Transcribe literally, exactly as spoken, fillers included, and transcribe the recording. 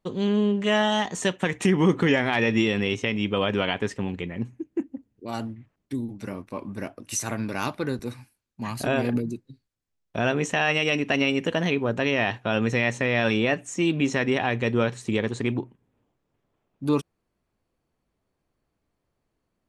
Enggak seperti buku yang ada di Indonesia di bawah dua ratus kemungkinan. Waduh, berapa, ber- kisaran berapa dah tuh? Masuk nggak ya Eh, budgetnya? Kalau misalnya yang ditanyain itu kan Harry Potter ya. Kalau misalnya saya lihat sih bisa di harga dua ratus tiga ratus ribu.